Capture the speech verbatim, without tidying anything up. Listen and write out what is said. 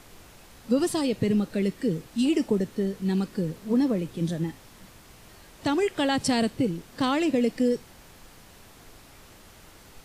விவசாய பெருமக்களுக்கு ஈடு கொடுத்து நமக்கு உணவளிக்கின்றன. தமிழ் கலாச்சாரத்தில் காளைகளுக்கு